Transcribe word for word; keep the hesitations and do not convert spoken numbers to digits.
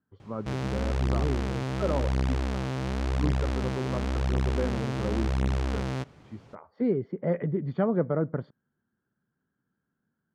personaggio diversa, però lui sta facendo una molto bene con la Will Smith, ci sta. Sì, sì, eh, diciamo che però il personaggio